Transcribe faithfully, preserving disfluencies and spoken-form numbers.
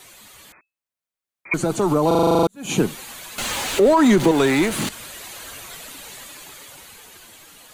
Because that's a relative position. Or you believe